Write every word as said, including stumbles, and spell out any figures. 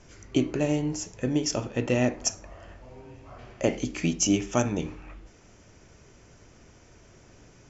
IT plans A mix of A debt and equity funding